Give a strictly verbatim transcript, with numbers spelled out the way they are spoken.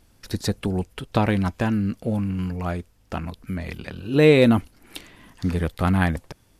Se tullut tarina, tämän on laittanut meille Leena. Hän kirjoittaa näin, että